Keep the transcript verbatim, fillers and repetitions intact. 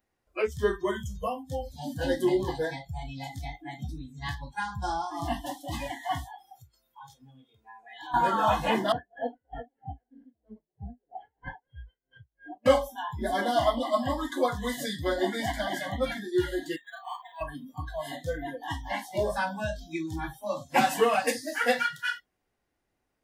Let's get ready to rumble. Ready to rumble, man. Let's get ready to eat apple crumble. No, yeah, I know. I'm, not, I'm normally quite witty, but in this case, I'm looking at you thinking, I can't even, I can't even do it. That's because I'm working you with my foot. That's right.